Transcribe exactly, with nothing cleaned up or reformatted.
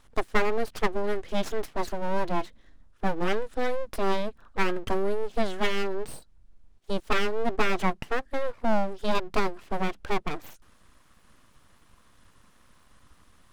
the farmer's troubling patience was rewarded, for one fine day, on going his rounds, he found the badger plucking a hole he had dug for that purpose.